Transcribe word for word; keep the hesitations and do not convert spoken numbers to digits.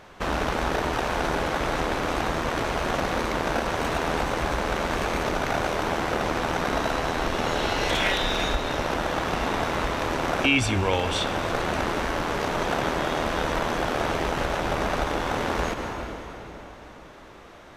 Easy rolls.